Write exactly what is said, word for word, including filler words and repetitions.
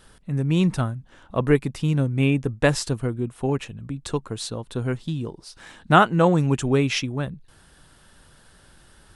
In the meantime, Abricotina made the best of her good fortune and betook herself to her heels, not knowing which way she went.